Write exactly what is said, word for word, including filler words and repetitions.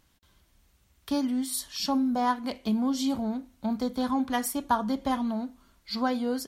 Caylus, Schomberg et Maugiron ont été remplacés par d'Épernon, Joyeuse